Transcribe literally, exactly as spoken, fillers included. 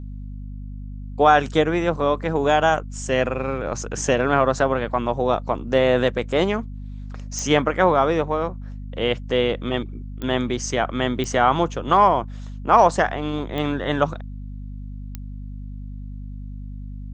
Cualquier videojuego que jugara, ser, o sea, ser el mejor. O sea, porque cuando jugaba, de, de pequeño, siempre que jugaba videojuegos, este, me, me envicia- me enviciaba mucho. No, no, o sea, en, en, en los,